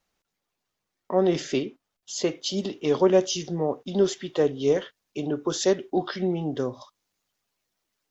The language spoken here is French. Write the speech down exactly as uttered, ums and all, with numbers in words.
En effet, cette île est relativement inhospitalière et ne possède aucune mine d'or.